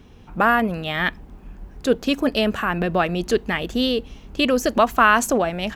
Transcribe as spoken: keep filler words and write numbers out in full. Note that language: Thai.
บ้านอย่างเงี้ยจุดที่คุณเอมผ่านบ่อยๆมีจุดไหนที่ที่รู้สึกว่าฟ้าสวยไหม